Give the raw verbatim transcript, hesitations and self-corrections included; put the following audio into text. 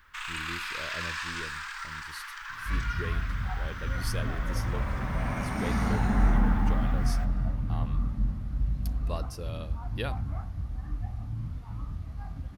release uh, energy and, and just feel great, right? Like you said, this look, this great look when you joined us. Um, but uh, yeah.